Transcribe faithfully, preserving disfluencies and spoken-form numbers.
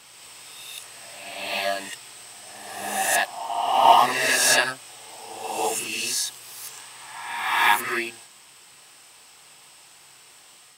And that ominous center of these half-breed